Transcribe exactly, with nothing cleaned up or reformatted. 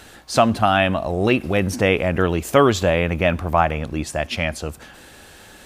sometime late Wednesday and early Thursday, and again providing at least that chance of